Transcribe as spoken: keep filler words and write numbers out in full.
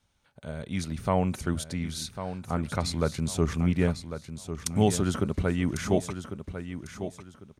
Uh, easily found through uh, Steve's found through Newcastle Legends social media. I'm also just going to play you a short.